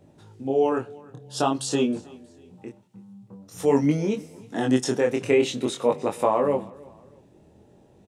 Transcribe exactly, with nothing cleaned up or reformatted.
more something it, for me, and it's a dedication to Scott LaFaro.